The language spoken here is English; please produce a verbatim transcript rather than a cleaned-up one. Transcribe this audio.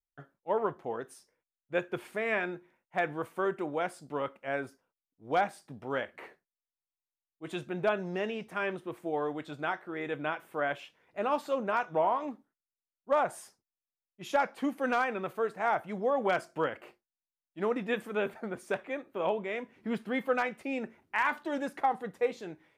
or reports that the fan had referred to Westbrook as Westbrick, which has been done many times before, which is not creative, not fresh, and also not wrong. Russ, you shot two for nine in the first half. You were Westbrick. You know what he did for the, the second, for the whole game? He was three for nineteen after this confrontation.